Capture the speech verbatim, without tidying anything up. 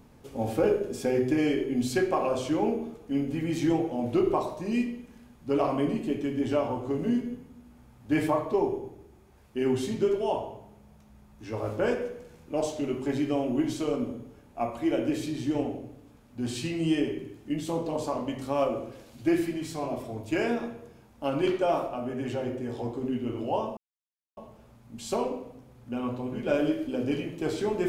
En fait, ça a été une séparation, une division en deux parties de l'Arménie qui était déjà reconnue de facto et aussi de droit. Je répète, lorsque le président Wilson a pris la décision de signer une sentence arbitrale définissant la frontière, un État avait déjà été reconnu de droit sans, bien entendu, la, la délimitation des